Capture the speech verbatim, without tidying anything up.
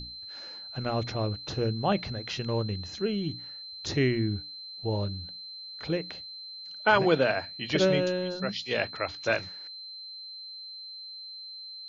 And I'll try to turn my connection on in three, two, one, click. And we're there. You just Ta-da. Need to refresh the aircraft then.